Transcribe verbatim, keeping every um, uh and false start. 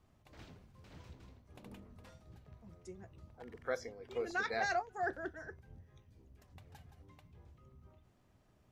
Oh, damn it. I'm depressingly close to death. Knock that over!